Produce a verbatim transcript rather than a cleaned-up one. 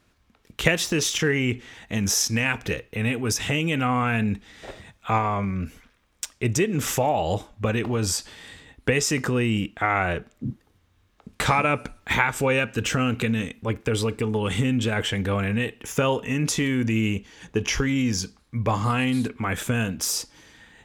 catch this tree and snapped it. And it was hanging on. Um, it didn't fall, but it was basically uh, caught up halfway up the trunk, and it like there's like a little hinge action going, and it fell into the the trees behind my fence.